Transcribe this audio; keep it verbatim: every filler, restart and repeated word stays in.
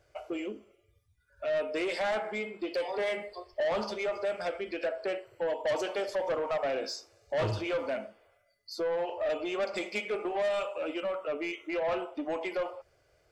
to you. Uh, they have been detected, all three of them have been detected uh, positive for coronavirus, all three of them. So uh, we were thinking to do a, uh, you know, we, we all devotees of